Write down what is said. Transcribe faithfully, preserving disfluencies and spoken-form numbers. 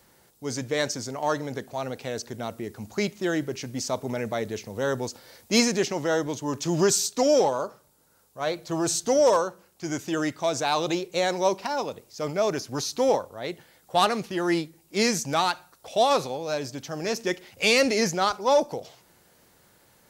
was advanced as an argument that quantum mechanics could not be a complete theory but should be supplemented by additional variables. These additional variables were to restore, right, to restore to the theory causality and locality. So notice, restore, right? Quantum theory is not causal, that is deterministic, and is not local.